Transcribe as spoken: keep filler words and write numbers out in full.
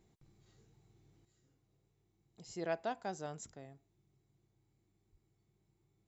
сирота казанская